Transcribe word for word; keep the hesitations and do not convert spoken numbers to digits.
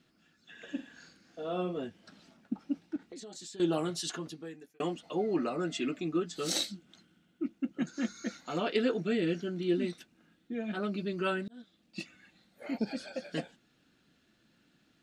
Oh, man. It's nice to see Lawrence has come to be in the films. Oh, Lawrence, you're looking good, son. I like your little beard under your lip. Yeah. How long have you been growing that?